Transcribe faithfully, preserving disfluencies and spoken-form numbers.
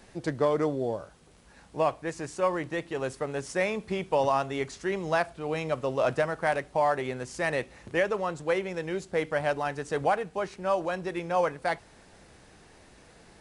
to go to war. Look, this is so ridiculous. From the same people on the extreme left wing of the uh, Democratic Party in the Senate, they're the ones waving the newspaper headlines that say, what did Bush know? When did he know it? In fact,